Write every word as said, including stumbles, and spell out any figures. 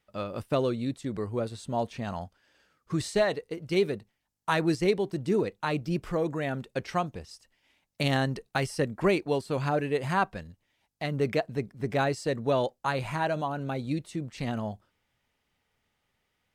uh, a fellow YouTuber who has a small channel, who said, David, I was able to do it. I deprogrammed a Trumpist. And I said, great. Well, so how did it happen? And the, the, the guy said, well, I had him on my YouTube channel